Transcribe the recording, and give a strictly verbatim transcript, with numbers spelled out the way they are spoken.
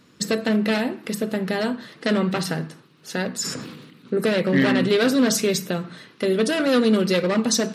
Està tancat, que està tancada, que no han passat, saps? El que deia, com mm. quan et lleves d'una siesta, que dius vaig a dormir deu minuts i que van passat